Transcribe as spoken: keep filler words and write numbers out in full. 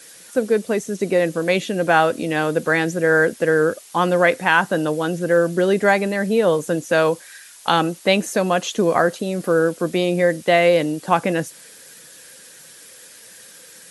Some good places to get information about, you know, the brands that are that are on the right path and the ones that are really dragging their heels. And so um, thanks so much to our team for for being here today and talking us